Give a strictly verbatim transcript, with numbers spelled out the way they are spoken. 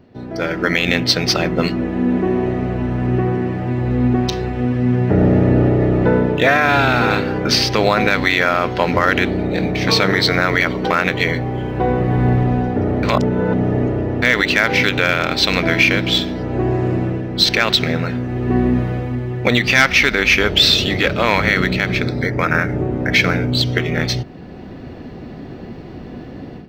the remainants inside them. Yeah! This is the one that we uh, bombarded, and for some reason now we have a planet here. Oh. Hey, we captured uh, some of their ships. Scouts mainly. When you capture their ships, you get... Oh, hey, we captured the big one. Actually, it's pretty nice.